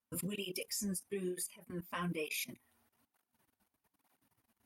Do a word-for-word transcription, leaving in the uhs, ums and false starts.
of Willie Dixon's Blues Heaven Foundation.